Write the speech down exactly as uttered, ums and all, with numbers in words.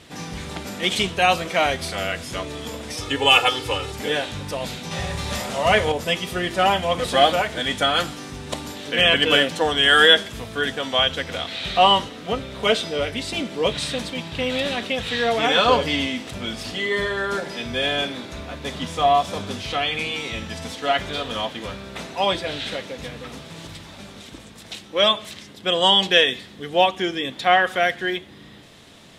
eighteen thousand kayaks. Kayaks, people out having fun. It's good. Yeah, it's awesome. All right, well, thank you for your time. Welcome no problem. back. Anytime. Anybody to... touring the area, feel free to come by and check it out. Um, one question though, have you seen Brooks since we came in? I can't figure out what happened. You know, he was here, and then I think he saw something shiny and just distracted him, and off he went. Always having to track that guy down. Well, it's been a long day. We've walked through the entire factory.